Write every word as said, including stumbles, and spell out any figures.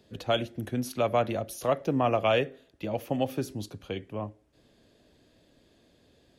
beteiligten Künstler war die abstrakte Malerei, die auch vom Orphismus geprägt war.